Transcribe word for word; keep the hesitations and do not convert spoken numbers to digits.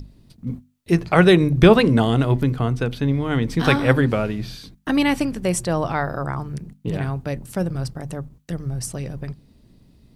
It, are they building non-open concepts anymore? I mean, it seems like um, everybody's... I mean, I think that they still are around, yeah. you know, but for the most part, they're they're mostly open.